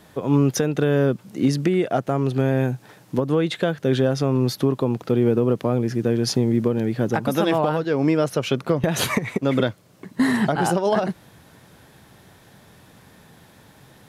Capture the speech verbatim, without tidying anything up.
V centre izby a tam sme vo dvojičkách, takže ja som s Turkom, ktorý vie dobre po anglicky, takže s ním výborne vychádzam. Ako to nie v pohode? Umýva sa všetko? Jasne. Dobre. Ako a... sa volá?